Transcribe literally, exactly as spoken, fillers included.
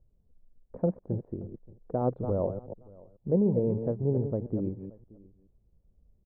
constancy, God's will. Many names have meanings like these.